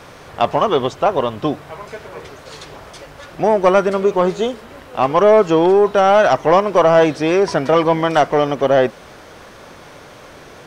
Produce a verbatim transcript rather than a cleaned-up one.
आपण व्यवस्था करंतु मु गला दिन भी कही आमर जोटा आकलन कराई सेंट्रल गवर्नमेंट आकलन कराई